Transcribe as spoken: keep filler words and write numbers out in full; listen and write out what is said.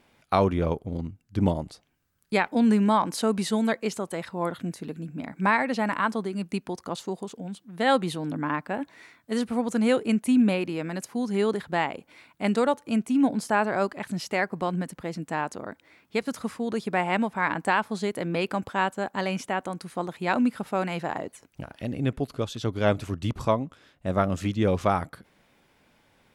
audio on demand. Ja, on demand. Zo bijzonder is dat tegenwoordig natuurlijk niet meer. Maar er zijn een aantal dingen die podcast volgens ons wel bijzonder maken. Het is bijvoorbeeld een heel intiem medium en het voelt heel dichtbij. En door dat intieme ontstaat er ook echt een sterke band met de presentator. Je hebt het gevoel dat je bij hem of haar aan tafel zit en mee kan praten, alleen staat dan toevallig jouw microfoon even uit. Ja, en in een podcast is ook ruimte voor diepgang, en waar een video vaak